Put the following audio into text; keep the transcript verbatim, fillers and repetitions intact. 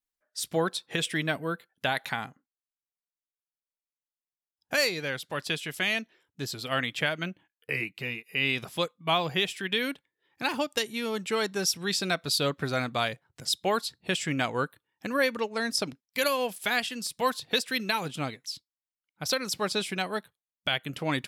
sports history network dot com. Hey there, sports history fan. This is Arnie Chapman, aka the Football History Dude, and I hope that you enjoyed this recent episode presented by the Sports History Network and were able to learn some good old-fashioned sports history knowledge nuggets. I started the Sports History Network back in twenty